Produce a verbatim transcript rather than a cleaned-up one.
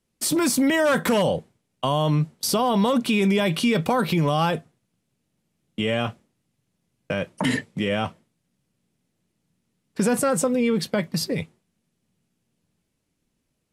Christmas miracle! Um, saw a monkey in the IKEA parking lot. Yeah. That, yeah. Because that's not something you expect to see.